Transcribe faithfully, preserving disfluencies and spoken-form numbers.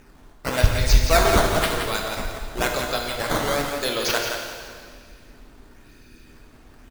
La principal amenaza urbana, la contaminación del océano.